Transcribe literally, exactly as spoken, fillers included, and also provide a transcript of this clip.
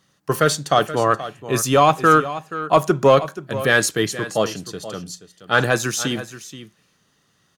Professor Tajwar is the author, is the author of the book, of the book Advanced Space Advanced Propulsion, Space Propulsion Systems, Systems and has received, and has received